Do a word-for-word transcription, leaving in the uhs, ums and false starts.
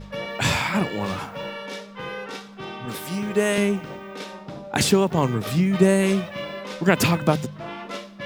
I don't want to. Review day. I show up on review day. We're going to talk about the